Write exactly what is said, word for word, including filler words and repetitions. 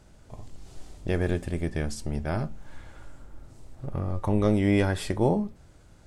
예배를 드리게 되었습니다. 어, 건강 유의하시고